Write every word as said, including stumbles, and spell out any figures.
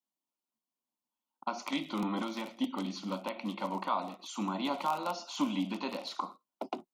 Ha scritto numerosi articoli sulla tecnica vocale, su Maria Callas, sul lied tedesco.